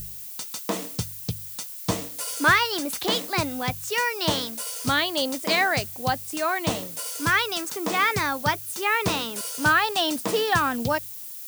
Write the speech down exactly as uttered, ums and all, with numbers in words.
My name is Caitlin. What's your name? My name's Eric. What's your name? My name's Kanjana. What's your name? My name's Tion. What?